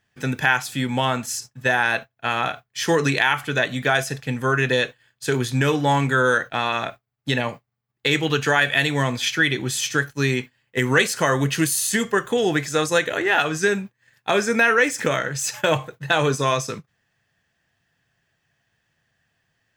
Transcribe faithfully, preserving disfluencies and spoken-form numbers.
within the past few months that uh, shortly after that, you guys had converted it. So it was no longer, uh, you know, able to drive anywhere on the street. It was strictly a race car, which was super cool because I was like, oh yeah, I was in, I was in that race car. So that was awesome.